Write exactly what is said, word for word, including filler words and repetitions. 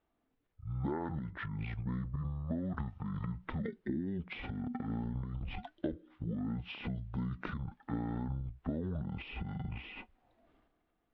Managers may be motivated to alter earnings upwards so they can earn bonuses.